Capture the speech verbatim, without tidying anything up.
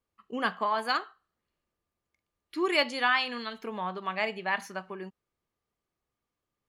una cosa, tu reagirai in un altro modo, magari diverso da quello in